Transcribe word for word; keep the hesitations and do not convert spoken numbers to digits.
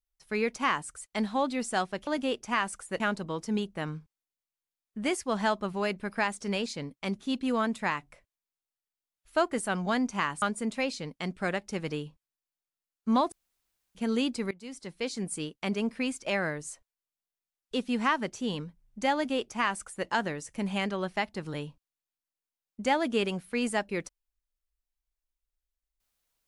for your tasks and hold yourself accountable. Delegate tasks accountable to meet them. This will help avoid procrastination and keep you on track. Focus on one task, concentration and productivity. Multitasking can lead to reduced efficiency and increased errors. If you have a team, delegate tasks that others can handle effectively. Delegating frees up your time